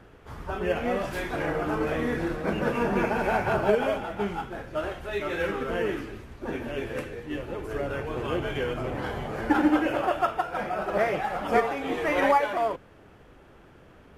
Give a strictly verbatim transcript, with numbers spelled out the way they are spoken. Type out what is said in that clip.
How many yeah, years? Like How many years? So that's how you get everything. Yeah, that was right. Hey, good thing you stay your wife home.